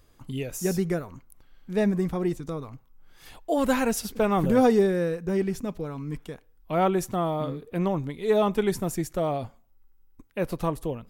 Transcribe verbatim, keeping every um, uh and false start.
Yes. Jag diggar dem. Vem är din favorit utav dem? Åh, oh, det här är så spännande. För du har ju, du har ju lyssnat på dem mycket. Ja, jag har lyssnat mm. enormt mycket. Jag har inte lyssnat sista ett och ett halvt åren.